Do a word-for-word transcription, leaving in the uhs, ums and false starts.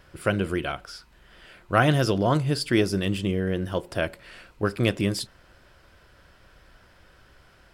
friend of Redox. Ryan has a long history as an engineer in health tech, working at the Institute